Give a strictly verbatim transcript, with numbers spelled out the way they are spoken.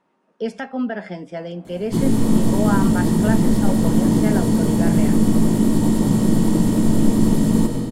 Esta convergencia de intereses llevó a ambas clases a oponerse a la autoridad real.